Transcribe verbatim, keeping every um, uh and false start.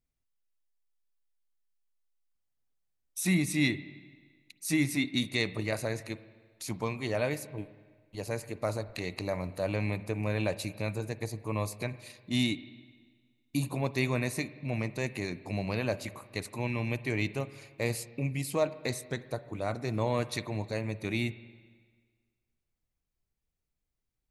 Sí, sí, sí, sí, y que pues ya sabes que, supongo que ya la ves, pues, ya sabes qué pasa, que, que lamentablemente muere la chica antes de que se conozcan, y, y como te digo, en ese momento de que como muere la chica, que es con un meteorito, es un visual espectacular de noche, como cae el meteorito.